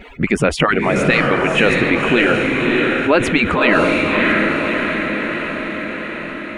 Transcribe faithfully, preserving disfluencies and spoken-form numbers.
because I started my statement with just to be clear. Let's be clear.